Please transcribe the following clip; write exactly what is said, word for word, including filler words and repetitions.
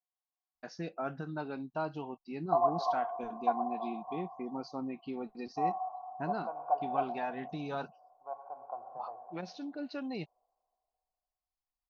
ऐसे अर्धनग्नता जो होती है ना समझ वो रहा स्टार्ट कर हूँ, दिया समझ मैंने रहा रील हूँ, पे, हाँ। फेमस होने की वजह से, है ना, वेस्टर्न कि कल्चर, वल्गैरिटी और वेस्टर्न कल्चर है। वेस्टर्न कल्चर नहीं,